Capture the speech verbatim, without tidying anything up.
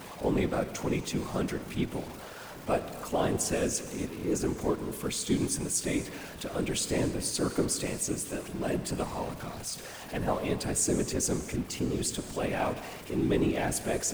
only about twenty-two hundred people. But Klein says it is important for students in the state to understand the circumstances that led to the Holocaust and how anti-Semitism continues to play out in many aspects